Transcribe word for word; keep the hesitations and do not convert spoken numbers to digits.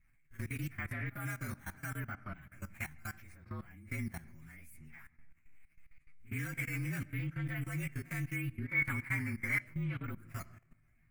그들이 바다를 떠나도록 압박을 받거나 그렇게 압박해서도 안 된다고 말했습니다. 밀러 제레미는 블링컨 장관이 극단주의 유대 정탈민들의 폭력으로부터